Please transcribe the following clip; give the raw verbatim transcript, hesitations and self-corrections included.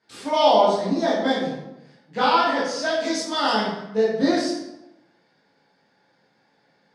flaws, and he had many. God had set his mind that this